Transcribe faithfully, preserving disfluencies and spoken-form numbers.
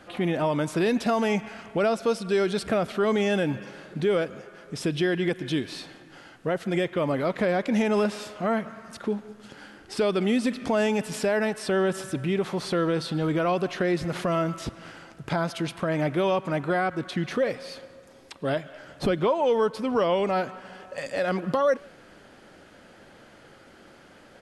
communion elements. They didn't tell me what I was supposed to do, just kind of throw me in and do it. He said, Jared, you get the juice. Right from the get-go, I'm like, okay, I can handle this. All right, that's cool. So the music's playing. It's a Saturday night service. It's a beautiful service. You know, we got all the trays in the front. The pastor's praying. I go up and I grab the two trays, right? So I go over to the row and I and I'm about ready.